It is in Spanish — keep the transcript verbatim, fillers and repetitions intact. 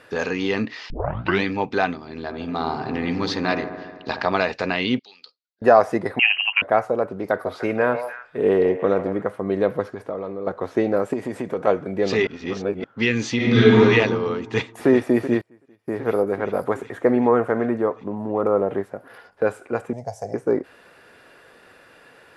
se ríen en el mismo plano, en la misma, en el mismo escenario. Las cámaras están ahí, punto. Ya, así que es como la casa, la típica cocina, eh, con la típica familia pues que está hablando en la cocina. Sí, sí, sí, total, te entiendo. Sí, sí, sí. Bien simple el diálogo, ¿viste? Sí, sí, sí, sí, sí, es verdad, es verdad. Pues es que a mí Modern Family yo me muero de la risa. O sea, las típicas series de